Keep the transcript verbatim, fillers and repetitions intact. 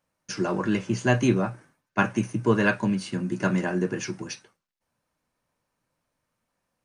En su labor legislativa participó de la Comisión Bicameral de Presupuesto.